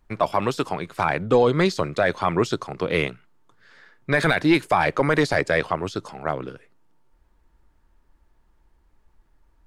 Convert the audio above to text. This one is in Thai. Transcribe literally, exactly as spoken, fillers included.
ต่อความรู้สึกของอีกฝ่ายโดยไม่สนใจความรู้สึกของตัวเองในขณะที่อีกฝ่ายก็ไม่ได้ใส่ใจความรู้สึกของเราเลย